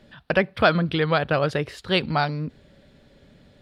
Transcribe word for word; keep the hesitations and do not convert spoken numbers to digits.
Og der tror jeg, man glemmer, at der også er ekstremt mange